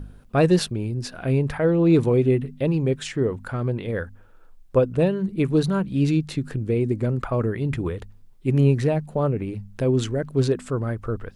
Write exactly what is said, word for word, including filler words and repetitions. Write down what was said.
By this means I entirely avoided any mixture of common air, but then it was not easy to convey the gunpowder into it in the exact quantity that was requisite for my purpose.